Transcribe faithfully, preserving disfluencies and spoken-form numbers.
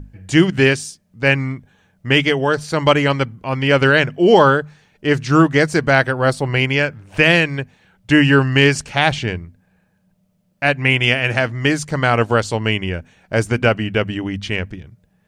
do this than make it worth somebody on the on the other end. Or if Drew gets it back at WrestleMania, then do your Miz cash in at Mania and have Miz come out of WrestleMania as the W W E champion.